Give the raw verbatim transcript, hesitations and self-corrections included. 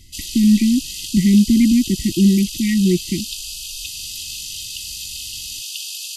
চন্দ্ৰ ভ্ৰান্তদেৱৰ কথা উল্লেখ কৰা হৈছে।